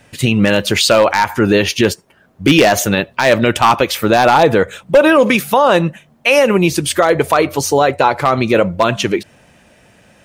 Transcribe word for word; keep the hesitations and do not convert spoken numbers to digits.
fifteen minutes or so after this just BSing it. I have no topics for that either, but it'll be fun. And when you subscribe to Fightful Select dot com, you get a bunch of